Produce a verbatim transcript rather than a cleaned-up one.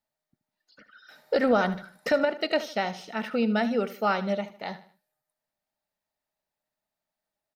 Rwan, cymer dy gyllell a rhwyma hi wrth flaen yr ede.